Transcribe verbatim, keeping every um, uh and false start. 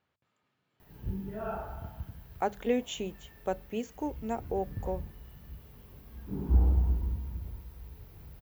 отключить подписку на окко